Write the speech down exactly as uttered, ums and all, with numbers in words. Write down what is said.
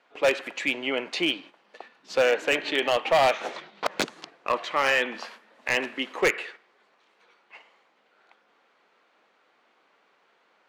place between you and tea. So thank you, and I'll try I'll try and and be quick.